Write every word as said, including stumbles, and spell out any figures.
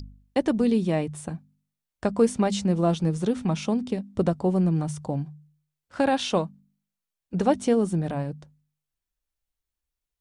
Это были яйца. Какой смачный влажный взрыв мошонки под окованным носком. Хорошо. Два тела замирают.